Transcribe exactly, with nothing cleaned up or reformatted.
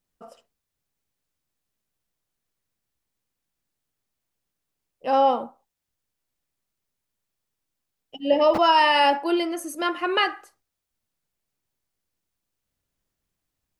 اه، اللي هو كل الناس اسمها محمد.